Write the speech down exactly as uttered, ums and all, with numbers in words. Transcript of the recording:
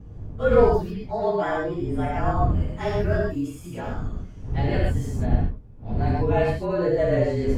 Aujourd'hui, on va parler des accords alcool et cigares. Avertissement. On n'encourage pas le tabagisme.